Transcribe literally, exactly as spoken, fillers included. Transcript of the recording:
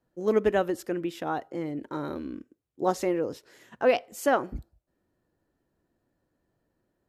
A little bit of it's going to be shot in um, Los Angeles. Okay, so